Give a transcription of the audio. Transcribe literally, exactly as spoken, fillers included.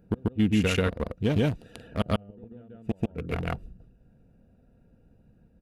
Huge jackpot. Yeah. Yeah. Uh, we're going down Florida now.